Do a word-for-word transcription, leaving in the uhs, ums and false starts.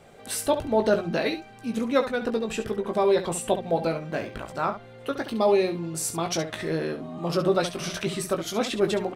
Stop Modern Day i drugie okręty będą się produkowały jako Stop Modern Day, prawda? To taki mały smaczek, może dodać troszeczkę historyczności, będziemy mogli